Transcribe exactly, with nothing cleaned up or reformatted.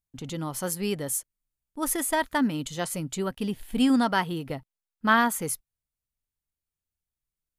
de nossas vidas. Você certamente já sentiu aquele frio na barriga, mas